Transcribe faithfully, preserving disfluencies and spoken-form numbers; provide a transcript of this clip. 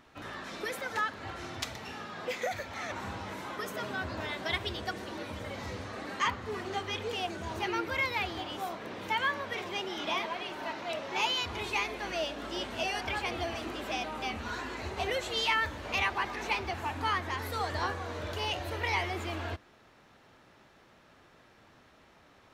Questo vlog questo vlog non è ancora finito qui, appunto perché siamo ancora da Iris. Stavamo per venire, lei è trecentoventi e io trecentoventisette e Lucia era quattrocento e qualcosa, solo che suo fratello è svenuto.